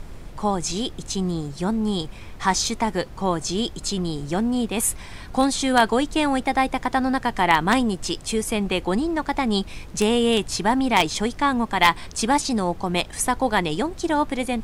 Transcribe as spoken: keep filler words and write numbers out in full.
コージーいちにーよんにハッシュタグコージーいちにーよんにです。今週はご意見をいただいた方の中から毎日抽選でごにんの方に ジェーエー 千葉みらいしょいかんごから千葉市のお米ふさこがねよんキロをプレゼント